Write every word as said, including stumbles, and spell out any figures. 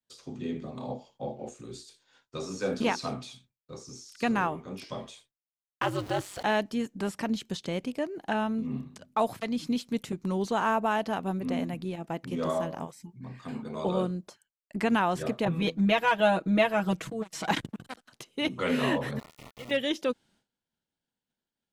Problem dann auch, auch auflöst. Das ist sehr interessant. Ja. Das ist genau. äh, ganz spannend. Also das, äh, die, das kann ich bestätigen, ähm, mhm. auch wenn ich nicht mit Hypnose arbeite, aber mit mhm. der Energiearbeit geht ja, das halt auch so. Man kann genau Und genau, es ja. gibt ja mhm. mehrere, mehrere Tools, die genau, ja. in die Richtung